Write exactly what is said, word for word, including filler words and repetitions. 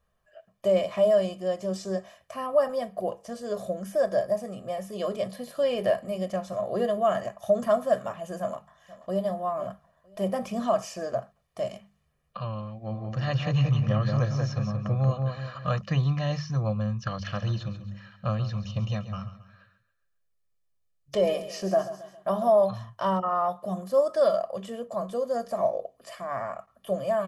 对，还有一个就是它外面裹就是红色的，但是里面是有点脆脆的，那个叫什么？我有点忘了，红糖粉吧还是什么？我有点忘了。对，但挺好吃的。对，呃，我我不太确定你描述的是什么，不过呃，对，应该是我们早茶的一种呃一种甜点吧。对，是的。然后嗯啊、广州的，我觉得广州的早茶总量